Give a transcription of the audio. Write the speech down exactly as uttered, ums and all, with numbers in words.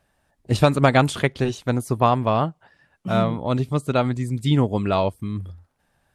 Ich fand's immer ganz schrecklich, wenn es so warm war. Mhm. Ähm, und ich musste da mit diesem Dino rumlaufen.